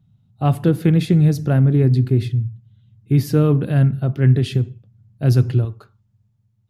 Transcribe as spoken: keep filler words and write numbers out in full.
After finishing his primary education, he served an apprenticeship as a clerk.